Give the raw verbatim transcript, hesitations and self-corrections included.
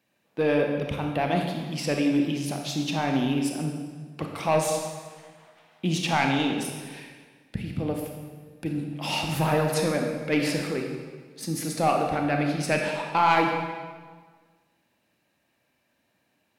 the the pandemic. He said he he's actually Chinese, and because he's Chinese, people have been oh, vile to him, basically, since the start of the pandemic. He said, I